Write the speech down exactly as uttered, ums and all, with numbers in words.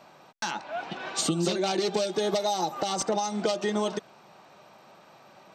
सुंदर गाडी पळते बघा, तास क्रमांक तीन वरती